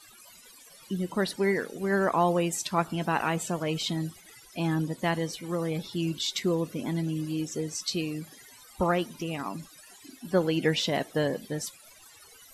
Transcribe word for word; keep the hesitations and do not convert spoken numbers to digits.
you know, of course, we're we're always talking about isolation, and that that is really a huge tool the enemy uses to break down the leadership, the this